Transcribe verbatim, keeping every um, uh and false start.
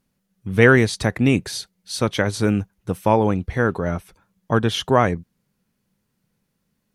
Various techniques, such as in the following paragraph, are described.